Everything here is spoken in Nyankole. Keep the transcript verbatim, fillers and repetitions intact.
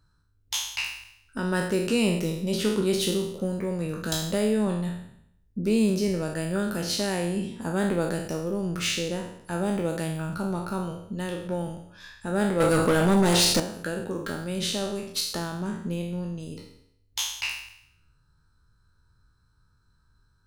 Amate g'ente n'ekyokurya ekirikukundwa omu Uganda yoona. Baingi nibaganywa nka chai, abandi bagatabura omu bushera, abandi baganywa nk'amakamu nari bwongo, abandi bagakoramu amajuta garikurugamu enshabwe, kitaama n'enuuniira.